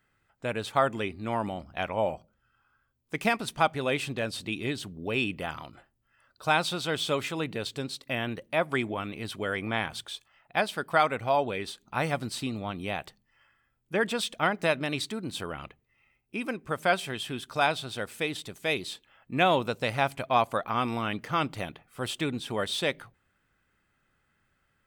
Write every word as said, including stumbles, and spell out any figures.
That is hardly normal at all. The campus population density is way down. Classes are socially distanced and everyone is wearing masks. As for crowded hallways, I haven't seen one yet. There just aren't that many students around. Even professors whose classes are face-to-face know that they have to offer online content for students who are sick